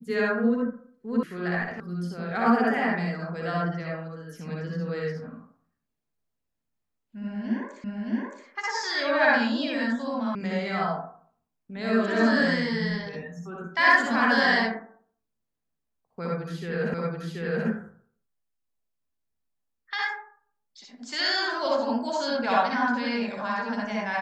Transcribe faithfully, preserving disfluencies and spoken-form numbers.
间屋屋出来租车，然后他再也没能回到这间屋子，请问这是为什么？嗯嗯，它是有点灵异元素吗？没有，没有任何元素，但是船队回不去了，回不去了。它其实如果从故事表面上推理的话，就很简单，